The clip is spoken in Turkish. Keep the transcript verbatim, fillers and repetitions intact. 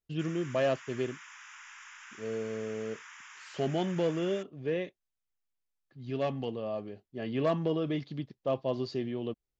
ürünü bayağı severim. Ee, somon balığı ve yılan balığı abi. Yani yılan balığı belki bir tık daha fazla seviyor olabilir.